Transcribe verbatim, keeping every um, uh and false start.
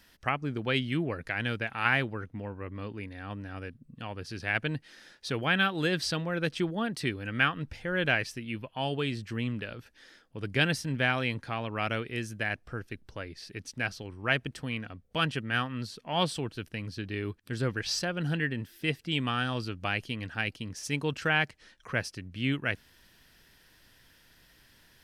probably the way you work. I know that I work more remotely now, now that all this has happened. So why not live somewhere that you want to, in a mountain paradise that you've always dreamed of? Well, the Gunnison Valley in Colorado is that perfect place. It's nestled right between a bunch of mountains, all sorts of things to do. There's over seven hundred fifty miles of biking and hiking single track, Crested Butte right